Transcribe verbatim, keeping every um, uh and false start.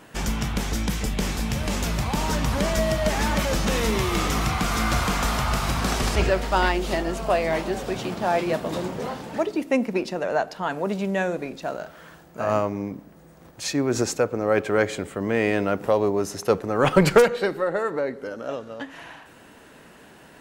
He's a fine tennis player. I just wish he'd tidy up a little bit. What did you think of each other at that time? What did you know of each other? Um, she was a step in the right direction for me, and I probably was a step in the wrong direction for her back then. I don't know.